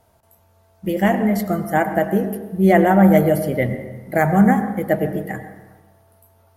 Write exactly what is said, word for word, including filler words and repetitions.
Bigarren ezkontza hartatik bi alaba jaio ziren, Ramona eta Pepita.